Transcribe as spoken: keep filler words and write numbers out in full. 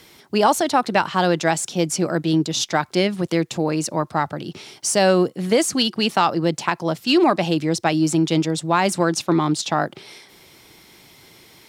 We also talked about how to address kids who are being destructive with their toys or property. So this week, we thought we would tackle a few more behaviors by using Ginger's Wise Words for Moms chart.